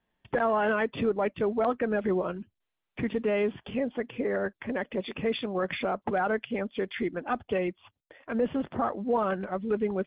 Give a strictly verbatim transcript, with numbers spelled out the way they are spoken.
Stella and I too would like to welcome everyone to today's Cancer Care Connect Education Workshop, Bladder Cancer Treatment Updates. And this is part one of Living with